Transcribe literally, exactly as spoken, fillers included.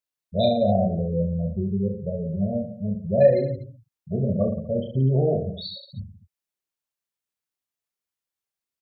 Well, we're going to do this by again. And today, we're going to make the first two holes.